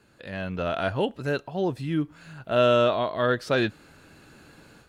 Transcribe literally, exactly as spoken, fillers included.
And uh, I hope that all of you uh, are, are excited